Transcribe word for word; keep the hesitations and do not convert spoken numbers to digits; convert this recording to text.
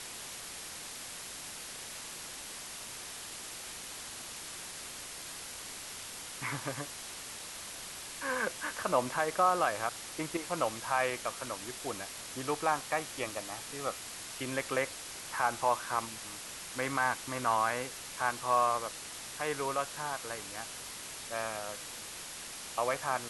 ขนมไทยก็อร่อยครับจริงๆขนมไทยกับขนมญี่ปุ่นอ่ะมีรูปร่างใกล้เคียงกันนะที่แบบชิ้นเล็กๆทานพอคำไม่มากไม่น้อยทานพอแบบให้รู้รสชาติอะไรอย่างเงี้ยแต่เอาไว้ทาน